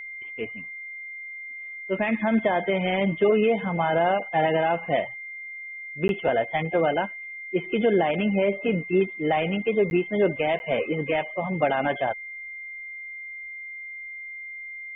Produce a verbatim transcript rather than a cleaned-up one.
Spacing. तो friends हम चाहते हैं जो ये हमारा पैराग्राफ है बीच वाला सेंटर वाला, इसकी जो लाइनिंग है इसकी बीच लाइनिंग के जो बीच में जो गैप है इस गैप को हम बढ़ाना चाहते हैं।